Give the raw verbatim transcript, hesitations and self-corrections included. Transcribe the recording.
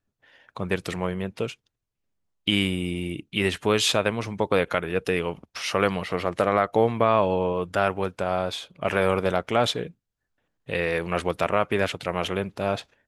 con ciertos movimientos. Y, y después hacemos un poco de cardio, ya te digo, solemos o saltar a la comba o dar vueltas alrededor de la clase, eh, unas vueltas rápidas, otras más lentas.